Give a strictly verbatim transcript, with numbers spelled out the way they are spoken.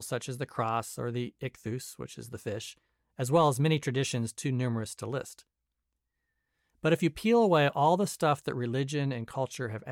such as the cross or the ichthus, which is the fish, as well as many traditions too numerous to list. But if you peel away all the stuff that religion and culture have